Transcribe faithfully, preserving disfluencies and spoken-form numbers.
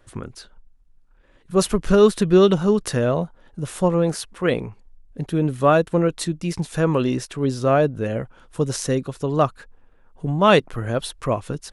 It was proposed to build a hotel the following spring and to invite one or two decent families to reside there for the sake of the luck, who might perhaps profit